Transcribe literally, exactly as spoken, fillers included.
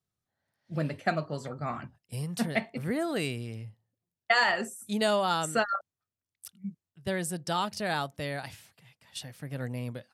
when the chemicals are gone. Interesting. Right? Really? Yes. You know, um, so, there is a doctor out there. I forget, gosh, I forget her name, but